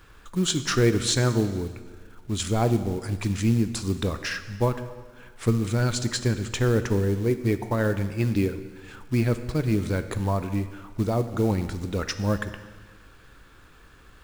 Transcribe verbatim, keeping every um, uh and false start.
Exclusive trade of sandalwood was valuable and convenient to the Dutch, but from the vast extent of territory lately acquired in India, we have plenty of that commodity without going to the Dutch market.